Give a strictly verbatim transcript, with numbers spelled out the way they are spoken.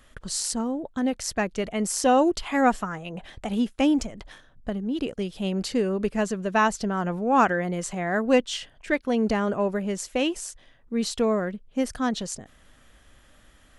It was so unexpected and so terrifying that he fainted, but immediately came to because of the vast amount of water in his hair, which, trickling down over his face, restored his consciousness.